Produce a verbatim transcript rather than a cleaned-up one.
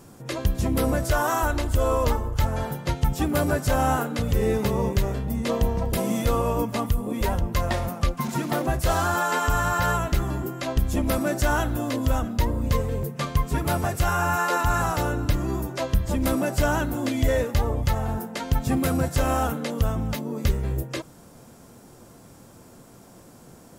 chimwemwe chanu choka chimwemwe chanu Yehova ndiyo ndiyo mphamvu yanga chimwemwe chanu chimwemwe chanu Ambuye chimwemwe chanu chimwemwe chanu Yehova chimwemwe chanu Ambuye